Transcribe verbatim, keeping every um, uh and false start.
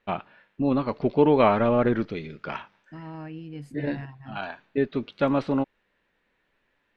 あ、もうなんか心が洗われるというか、ああ、いいですで、ね。はい。で、時たまその